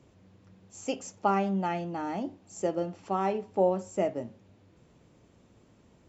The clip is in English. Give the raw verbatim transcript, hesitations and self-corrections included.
six five nine nine seven five four seven